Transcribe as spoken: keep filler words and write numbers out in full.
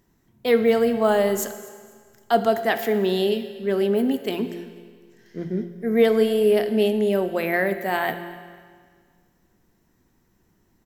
It really was a book that for me really made me think, mm-hmm. really made me aware that